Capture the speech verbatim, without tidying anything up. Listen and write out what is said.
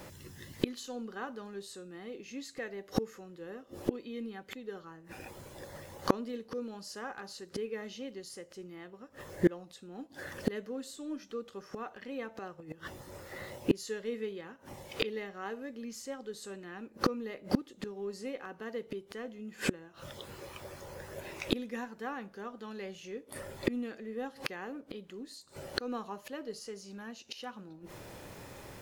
Il sombra dans le sommeil jusqu'à des profondeurs où il n'y a plus de rêve. Quand il commença à se dégager de ces ténèbres, lentement, les beaux songes d'autrefois réapparurent. Il se réveilla, et les rêves glissèrent de son âme comme les gouttes de rosée à bas des pétales d'une fleur. Il garda encore dans les yeux une lueur calme et douce, comme un reflet de ces images charmantes.